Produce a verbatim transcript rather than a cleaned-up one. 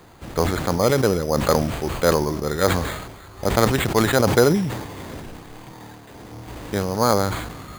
Entonces esta madre debe de aguantar un putero los vergazos. Hasta la pinche policía la perdí. Qué mamada.